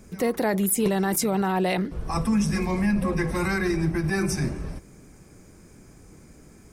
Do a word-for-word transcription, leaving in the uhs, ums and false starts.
de tradițiile naționale. Atunci, din momentul declarării independenței,